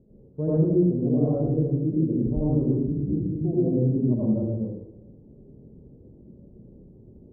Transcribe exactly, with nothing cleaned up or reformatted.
Frankly, the more I get to speak, the calmer we keep people, makes me become less.